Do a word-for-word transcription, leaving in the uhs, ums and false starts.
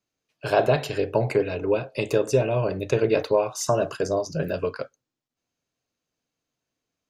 Radack répond que la loi interdit alors un interrogatoire sans la présence d'un avocat.